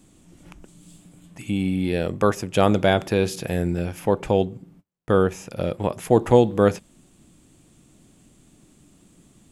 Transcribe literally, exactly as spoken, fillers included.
the uh, birth of John the Baptist and the foretold birth, uh, well, foretold birth